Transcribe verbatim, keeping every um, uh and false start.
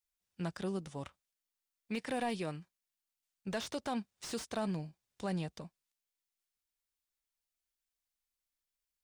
накрыло двор. Микрорайон. Да что там, всю страну, планету.